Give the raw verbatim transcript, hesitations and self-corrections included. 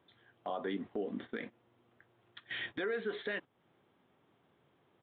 are the important thing. There is a sense